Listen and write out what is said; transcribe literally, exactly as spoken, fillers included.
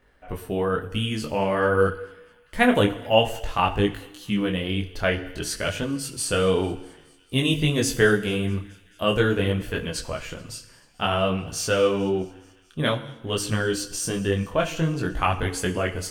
before. These are kind of like off-topic Q and A type discussions. So anything is fair game other than fitness questions. Um, so, you know, listeners send in questions or topics they'd like us